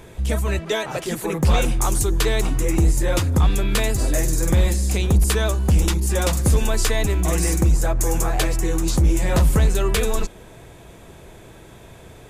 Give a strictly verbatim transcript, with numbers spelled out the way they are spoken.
Came from the dirt, I came from the clean. I'm so dirty, I'm dirty as hell. I'm a mess, my life is a mess. Can you tell? Can you tell? Too much enemies. Enemies up on my ass, they wish me hell. My friends are real.